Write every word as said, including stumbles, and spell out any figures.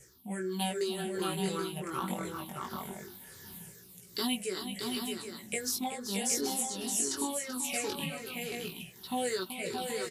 Or never having a problem. And again, and again, in small doses, totally okay, totally okay, totally okay.